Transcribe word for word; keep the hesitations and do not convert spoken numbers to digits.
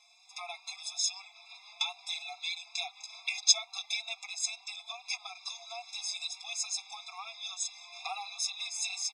Para Cruz Azul ante el América. El Chaco tiene presente el gol que marcó un antes y después hace cuatro años para los celestes.